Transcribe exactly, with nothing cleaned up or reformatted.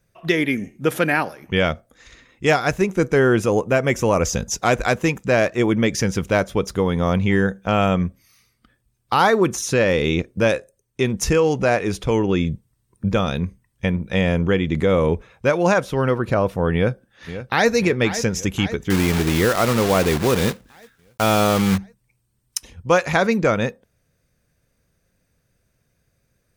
updating the finale. Yeah. Yeah, I think that there's a, that makes a lot of sense. I, I think that it would make sense if that's what's going on here. Um, I would say that until that is totally done and, and ready to go, that we'll have Soarin' Over California. Yeah. I think it makes I, sense to keep I, it through the end of the year. I don't know why they wouldn't. Um, but having done it,